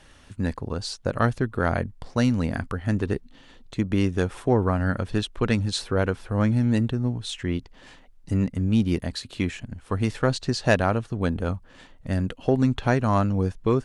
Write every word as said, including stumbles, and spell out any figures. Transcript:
of Nicholas that Arthur Gride plainly apprehended it to be the forerunner of his putting his threat of throwing him into the street in immediate execution, for he thrust his head out of the window, and, holding tight on with both